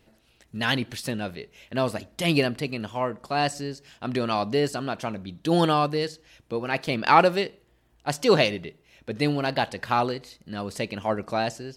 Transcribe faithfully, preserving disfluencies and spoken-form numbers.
ninety percent of it. And I was like, dang it, I'm taking hard classes. I'm doing all this. I'm not trying to be doing all this. But when I came out of it, I still hated it. But then when I got to college and I was taking harder classes,